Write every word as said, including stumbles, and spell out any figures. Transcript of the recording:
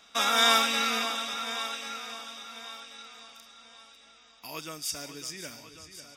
آجان سر بزیرم